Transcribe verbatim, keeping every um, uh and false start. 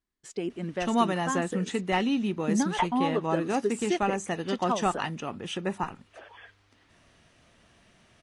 شما به نظرتون چه دلیلی باعث میشه که واردات به کشور از طریق قاچاق انجام بشه؟ بفرمایید.